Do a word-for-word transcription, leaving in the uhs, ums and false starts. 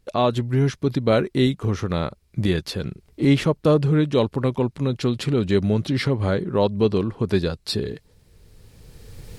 আজ বৃহস্পতিবার এই ঘোষণা দিয়েছেন। এই সপ্তাহ ধরে জল্পনা কল্পনা চলছিল যে মন্ত্রিসভায় রদবদল হতে যাচ্ছে।